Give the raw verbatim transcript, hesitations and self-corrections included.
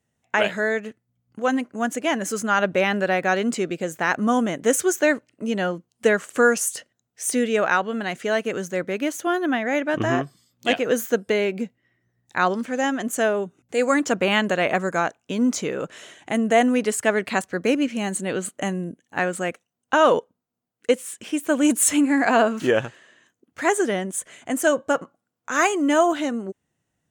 Right. I heard one once again, this was not a band that I got into because that moment, this was their, you know, their first studio album, and I feel like it was their biggest one. Am I right about mm-hmm. that? Like yeah. it was the big album for them. And so they weren't a band that I ever got into. And then we discovered Caspar Babypants, and it was, and I was like, oh, it's, he's the lead singer of yeah. Presidents. And so, but I know him